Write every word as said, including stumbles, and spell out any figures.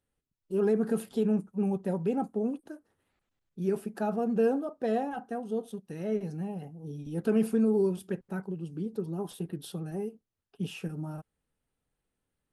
Eu lembro que eu fiquei num, num hotel bem na ponta e eu ficava andando a pé até os outros hotéis, né? E eu também fui no espetáculo dos Beatles, lá, o Cirque du Soleil, que chama